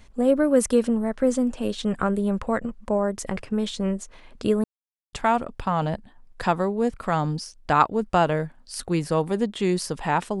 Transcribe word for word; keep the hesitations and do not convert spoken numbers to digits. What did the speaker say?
Labour was given representation on the important boards and commissions dealing. Trout upon it, cover with crumbs, dot with butter, squeeze over the juice of half a